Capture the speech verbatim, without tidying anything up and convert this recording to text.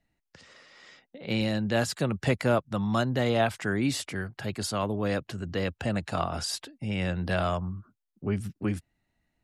And that's going to pick up the Monday after Easter, take us all the way up to the day of Pentecost. And um, we've we've